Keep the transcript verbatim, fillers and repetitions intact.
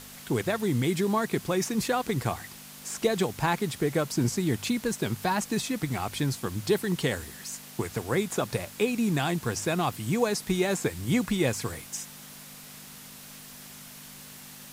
with every major marketplace and shopping cart. Schedule package pickups and see your cheapest and fastest shipping options from different carriers, with the rates up to eighty-nine percent off U S P S and U P S rates.